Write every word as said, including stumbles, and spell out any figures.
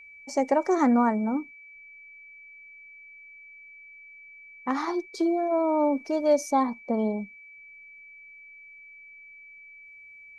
O sea, creo que es anual, ¿no? Ay, tío, qué desastre.